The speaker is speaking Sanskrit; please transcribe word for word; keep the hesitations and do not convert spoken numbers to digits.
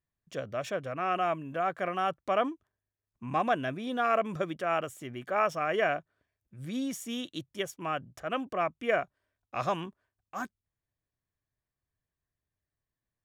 च दशजनानां निराकरणात् परं मम नवीनारम्भविचारस्य विकासाय वी सी इत्यस्मात् धनं प्राप्य अहम् अत्यन्तं सन्तुष्टः अस्मि।